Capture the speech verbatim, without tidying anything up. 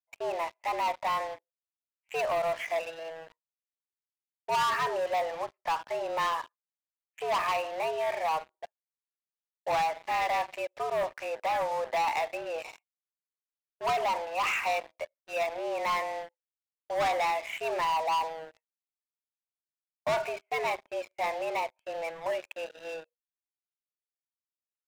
حين سنة في أورشليم، وعمل المستقيم في عيني الرب، وسار في طرق داود أبيه، ولم يحد يمينا ولا شمالا. وفي السنة الثامنة من ملكه